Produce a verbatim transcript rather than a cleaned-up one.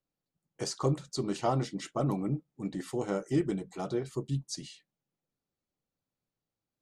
Es kommt zu mechanischen Spannungen und die vorher ebene Platte verbiegt sich.